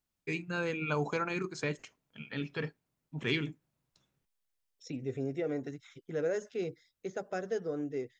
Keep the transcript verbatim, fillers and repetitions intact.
digna del agujero negro que se ha hecho en, en la historia. Increíble. Sí, definitivamente. Sí. Y la verdad es que esa parte donde